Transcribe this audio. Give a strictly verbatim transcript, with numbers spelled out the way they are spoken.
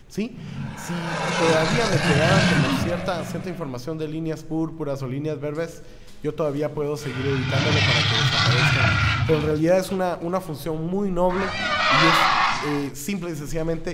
¿Sí? Si todavía me quedaran como cierta, cierta información de líneas púrpuras o líneas verdes, yo todavía puedo seguir editándole para que desaparezcan. Pero en realidad es una, una función muy noble y es eh, simple y sencillamente